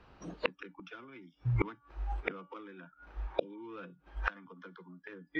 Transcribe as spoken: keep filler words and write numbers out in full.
escucharlo y, y bueno, evacuarle la duda, estar en contacto con ustedes.